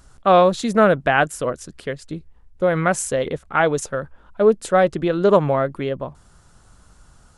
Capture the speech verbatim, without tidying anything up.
Oh, she's not a bad sort, said Kirsty, though I must say if I was her, I would try to be a little more agreeable.